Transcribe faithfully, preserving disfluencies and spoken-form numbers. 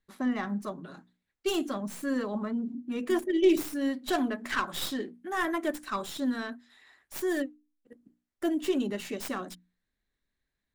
分两种的。第一种是我们有一个是律师证的考试，那那个考试呢是根据你的学校